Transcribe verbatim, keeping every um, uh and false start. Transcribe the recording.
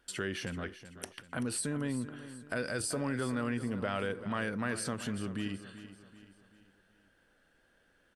administration. Like, I'm assuming, as, as someone who doesn't know anything about it, my my assumptions would be